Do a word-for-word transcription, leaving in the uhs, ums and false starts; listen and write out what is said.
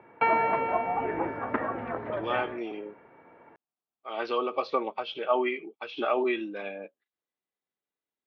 والله يا ابني، انا عايز اقول لك اصلا وحشني قوي، وحشني قوي ال-